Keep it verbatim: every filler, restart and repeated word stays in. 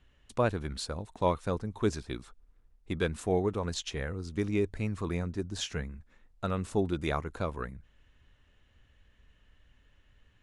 In spite of himself, Clark felt inquisitive. He bent forward on his chair as Villiers painfully undid the string and unfolded the outer covering.